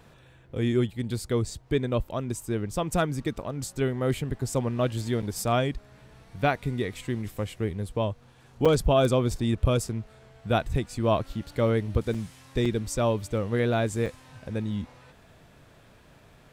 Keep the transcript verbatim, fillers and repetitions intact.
Or you, or you can just go spinning off understeering. Sometimes you get the understeering motion because someone nudges you on the side. That can get extremely frustrating as well. Worst part is obviously the person that takes you out keeps going, but then they themselves don't realize it, and then you